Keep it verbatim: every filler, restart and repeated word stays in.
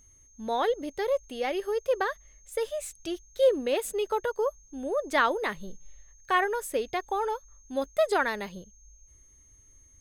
Mall ଭିତରେ ତିଆରି ହୋଇଥିବା ସେହି ଷ୍ଟିକି ମେସ୍ ନିକଟକୁ ମୁଁ ଯାଉନାହିଁ, କାରଣ ସେଇଟା କ'ଣ ମୋତେ ଜଣାନାହିଁ।